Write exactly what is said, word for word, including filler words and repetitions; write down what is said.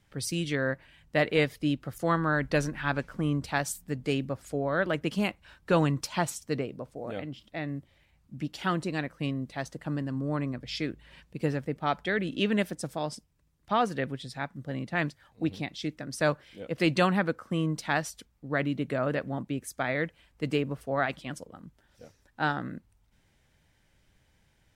procedure that if the performer doesn't have a clean test the day before, like they can't go and test the day before yeah. and and be counting on a clean test to come in the morning of a shoot. Because if they pop dirty, even if it's a false positive, which has happened plenty of times, we mm-hmm. can't shoot them. So yeah. if they don't have a clean test ready to go that won't be expired the day before, I cancel them. Yeah. Um,